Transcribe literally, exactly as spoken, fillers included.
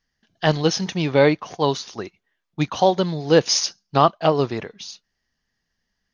And listen to me very closely. We call them lifts, not elevators.